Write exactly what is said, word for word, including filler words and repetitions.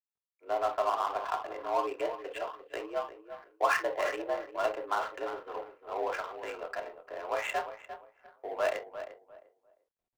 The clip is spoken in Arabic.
لا لا طبعا عندك حق، لان هو بيجسد شخصيه واحده تقريبا، ولكن مع اختلاف الظروف. هو شخصيه كانت وحشه وبقت